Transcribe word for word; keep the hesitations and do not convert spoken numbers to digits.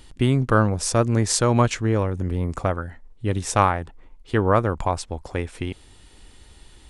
Being burned was suddenly so much realer than being clever. Yet he sighed. Here were other possible clay feet.